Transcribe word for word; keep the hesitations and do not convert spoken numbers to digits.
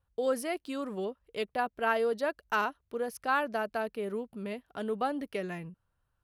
ओजे क्यूर्वो एकटा प्रायोजक आ पुरस्कारदाता के रूपमे अनुबन्ध कयलनि।